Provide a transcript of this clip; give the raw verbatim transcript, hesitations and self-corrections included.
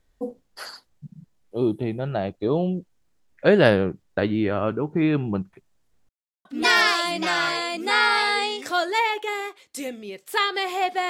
Ừ thì nên là kiểu ấy là tại vì ờ, đôi khi mình Nein, nein, nein, Kollege, du mir zusammenheben.